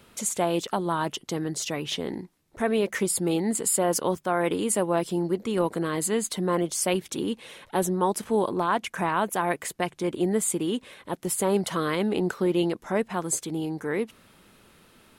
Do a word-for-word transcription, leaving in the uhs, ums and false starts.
to stage a large demonstration. Premier Chris Minns says authorities are working with the organisers to manage safety as multiple large crowds are expected in the city at the same time, including pro-Palestinian groups.